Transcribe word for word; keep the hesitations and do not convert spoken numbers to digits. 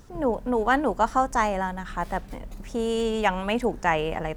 หนูหนูว่าหนูก็เข้าใจแล้วนะคะแต่พี่ยังไม่ถูกใจอะไร